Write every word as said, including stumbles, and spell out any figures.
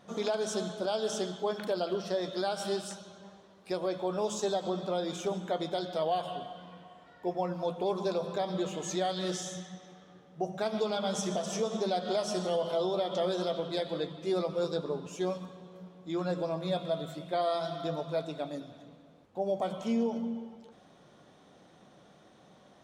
pilares centrales se encuentra la lucha de clases, que reconoce la contradicción capital-trabajo como el motor de los cambios sociales, buscando la emancipación de la clase trabajadora a través de la propiedad colectiva de los medios de producción y una economía planificada democráticamente. Como partido,